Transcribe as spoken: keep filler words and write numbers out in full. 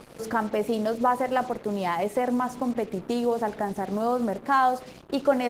los campesinos va a ser la oportunidad de ser más competitivos, alcanzar nuevos mercados y con